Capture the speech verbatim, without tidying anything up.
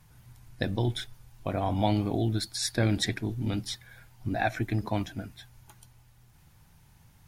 They built what are among the oldest stone settlements on the African continent.